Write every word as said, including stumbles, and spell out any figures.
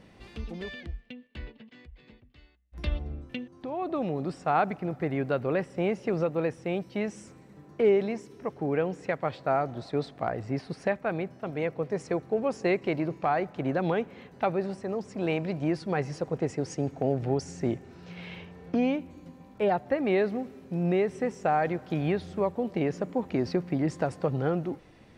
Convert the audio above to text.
o meu cu. Todo mundo sabe que no período da adolescência, os adolescentes, eles procuram se afastar dos seus pais. Isso certamente também aconteceu com você, querido pai, querida mãe. Talvez você não se lembre disso, mas isso aconteceu sim com você. E é até mesmo necessário que isso aconteça, porque seu filho está se tornando